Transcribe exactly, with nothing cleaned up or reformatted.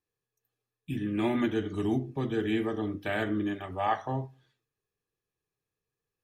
Il nome del gruppo deriva da un termine navajo